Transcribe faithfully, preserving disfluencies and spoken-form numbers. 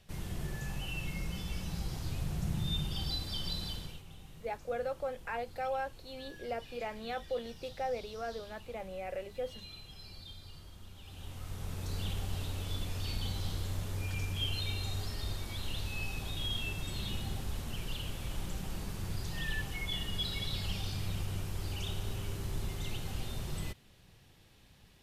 De acuerdo con al-Kawakibi, la tiranía política deriva de una tiranía religiosa.